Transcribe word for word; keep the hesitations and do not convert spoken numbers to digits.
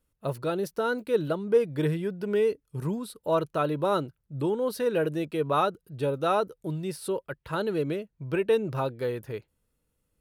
अफ़गानिस्तान के लंबे गृहयुद्ध में रूस और तालिबान दोनों से लड़ने के बाद जरदाद उन्नीस सौ अट्ठानवे में ब्रिटेन भाग गए थे।